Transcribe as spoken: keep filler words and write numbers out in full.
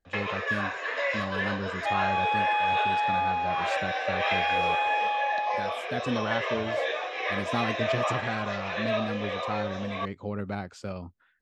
Jake, I think, you know, when Number's retired, I think athletes kind of have that respect factor of like, that's, that's in the rafters. And it's not like the Jets have had uh, many Numbers retired or many great quarterbacks. So